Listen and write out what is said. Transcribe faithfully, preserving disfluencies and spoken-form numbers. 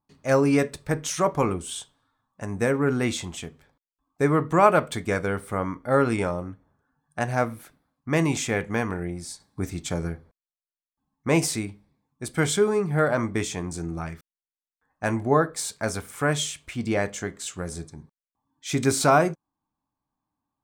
Elliot Petropoulos, and their relationship. They were brought up together from early on and have many shared memories with each other. Macy is pursuing her ambitions in life and works as a fresh pediatrics resident. She decides